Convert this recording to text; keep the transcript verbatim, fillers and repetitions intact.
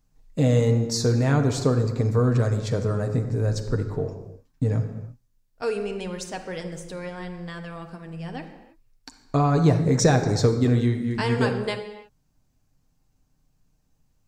And so now they're starting to converge on each other, and I think that that's pretty cool, you know? Oh, you mean they were separate in the storyline and now they're all coming together? Uh, yeah, exactly. So, you know, you... you I don't you know, I've never...